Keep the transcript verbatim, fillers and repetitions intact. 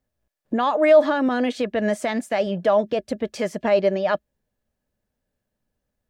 Not real home ownership in the sense that you don't get to participate in the up